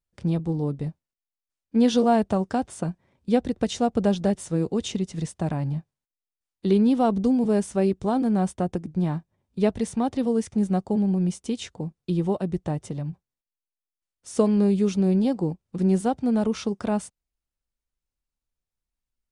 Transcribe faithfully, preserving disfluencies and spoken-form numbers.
к небу лобби. Не желая толкаться, я предпочла подождать свою очередь в ресторане. Лениво обдумывая свои планы на остаток дня, я присматривалась к незнакомому местечку и его обитателям. Сонную южную негу внезапно нарушил красный